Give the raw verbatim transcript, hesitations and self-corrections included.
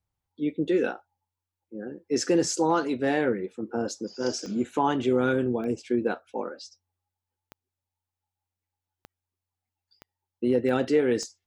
you can do that. You know, it's going to slightly vary from person to person. You find your own way through that forest. But yeah, the idea is